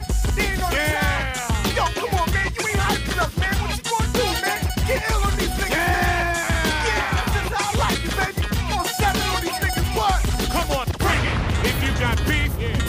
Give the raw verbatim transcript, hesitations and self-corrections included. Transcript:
They ain't on yeah. the side. Yo, come on, man. You ain't hype enough, man. What you gonna do, man? Get ill on these niggas. Yeah. Yeah, that's just how I like it, baby. You gonna settle on these niggas' butt. Come on, bring it. If you got beef, yeah.